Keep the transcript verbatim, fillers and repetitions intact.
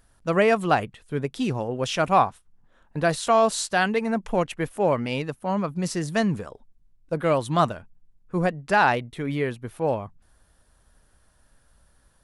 The ray of light through the keyhole was shut off, and I saw standing in the porch before me the form of Missus Venville, the girl's mother, who had died two years before.